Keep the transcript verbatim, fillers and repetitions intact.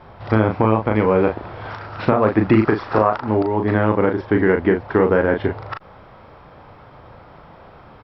Uh, well, anyway, it's not like the deepest thought in the world, you know, but I just figured I'd give, throw that at you.